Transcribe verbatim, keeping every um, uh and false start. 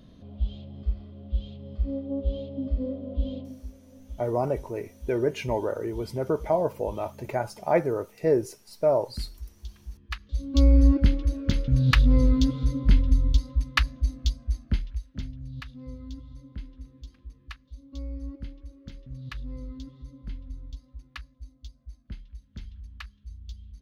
Ironically, the original Rary was never powerful enough to cast either of his spells.